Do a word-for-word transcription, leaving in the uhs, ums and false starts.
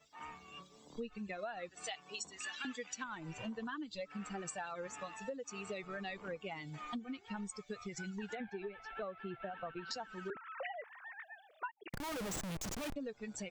We can go over set pieces a hundred times, and the manager can tell us our responsibilities over and over again. And when it comes to put it in, we don't do it. Goalkeeper Bobby Shuttlewood. All of us need to take a look and take